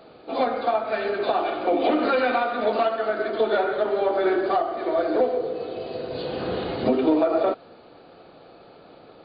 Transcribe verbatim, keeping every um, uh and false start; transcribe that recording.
คนชาติในศาสตร์ผมคุณเคยnanti memakai itu dan keluar dari saat itu. Mudah